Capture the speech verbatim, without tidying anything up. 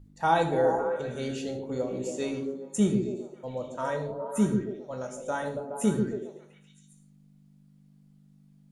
Tiger in Haitian Creole, you say tigre. One more time, tigre. One last time, tigre.